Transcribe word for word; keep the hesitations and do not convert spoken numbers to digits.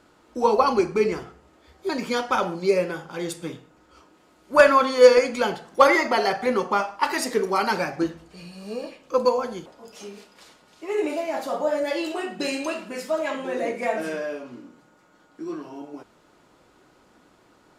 Uwa wa mwegbenya. Yani ki apa mu ni e na are Spain. When on the England, why you gba la plane opa? Akese ke wa na ga gbe. Eh? Obo waji. Okay. Even me ya to aboy na i mwegbe mwegbe so ya mu elegant. Um, you go no mo.